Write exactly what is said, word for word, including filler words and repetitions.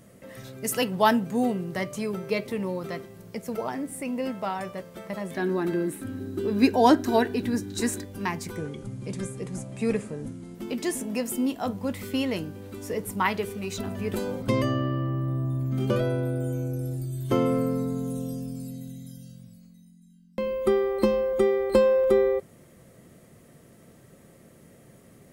It's like one boom that you get to know that it's one single bar that, that has done wonders. We all thought it was just magical. It was, it was beautiful. It just gives me a good feeling. So it's my definition of beautiful.